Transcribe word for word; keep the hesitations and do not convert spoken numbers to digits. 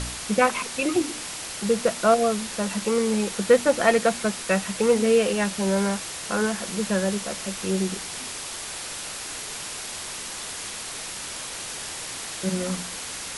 بتاعة حكيمي. بتا... اه بتاعة حكيمي اللي هي كنت لسه اسألك اصلا بتاعة حكيمي اللي هي ايه، عشان انا انا حد شغالي بتاعة حكيمي دي. مم.